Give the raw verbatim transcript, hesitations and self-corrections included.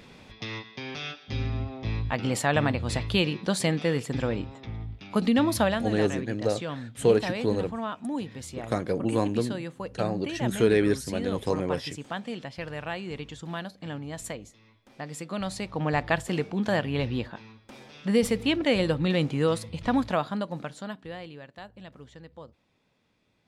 Aquí les habla María José Aschieri, docente del Centro Berit. Continuamos hablando de la rehabilitación. Esta vez de una forma muy especial. Kanka, uzandım. El episodio fue enteramente producido por participantes del taller de radio y derechos humanos en la unidad seis, la que se conoce como la cárcel de Punta de Rieles Vieja. Desde septiembre del dos mil veintidós estamos trabajando con personas privadas de libertad en la producción de pod.